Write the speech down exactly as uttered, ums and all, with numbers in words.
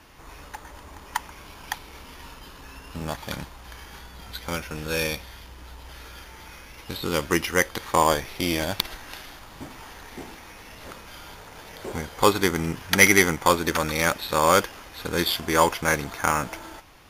Nothing. It's coming from there. This is our bridge rectifier here. We have positive and negative and positive on the outside, so these should be alternating current.